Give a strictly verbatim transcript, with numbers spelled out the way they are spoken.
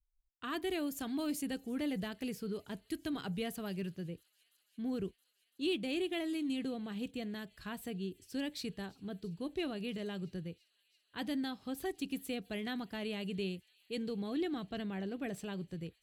ಆದರೆ ಅವು ಸಂಭವಿಸಿದ ಕೂಡಲೇ ದಾಖಲಿಸುವುದು ಅತ್ಯುತ್ತಮ ಅಭ್ಯಾಸವಾಗಿರುತ್ತದೆ. ಮೂರು. ಈ ಡೈರಿಗಳಲ್ಲಿ ನೀಡುವ ಮಾಹಿತಿಯನ್ನು ಖಾಸಗಿ, ಸುರಕ್ಷಿತ ಮತ್ತು ಗೋಪ್ಯವಾಗಿ ಇಡಲಾಗುತ್ತದೆ. ಅದನ್ನು ಹೊಸ ಚಿಕಿತ್ಸೆಯ ಪರಿಣಾಮಕಾರಿಯಾಗಿದೆಯೇ ಎಂದು ಮೌಲ್ಯಮಾಪನ ಮಾಡಲು ಬಳಸಲಾಗುತ್ತದೆ.